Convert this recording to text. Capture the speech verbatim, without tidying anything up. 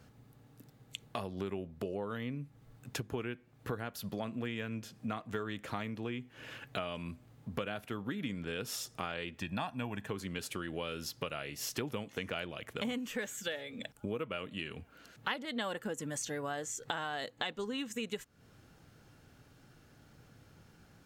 a little boring, to put it perhaps bluntly and not very kindly. Um, but after reading this, I did not know what a cozy mystery was, but I still don't think I like them. Interesting. What about you? I did know what a cozy mystery was. Uh, I believe the def-